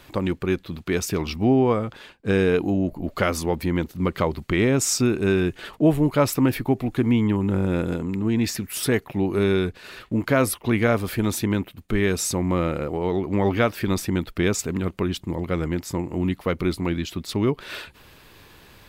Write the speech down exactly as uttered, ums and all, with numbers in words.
António Preto do P S de Lisboa, uh, o, o caso, obviamente, de Macau do P S. Uh, houve um caso que também ficou pelo caminho na, no início do século, uh, um caso que ligava financiamento do P S a uma, um alegado financiamento do P S. É melhor pôr isto no alegadamente, senão o único que vai preso no meio disto tudo sou eu.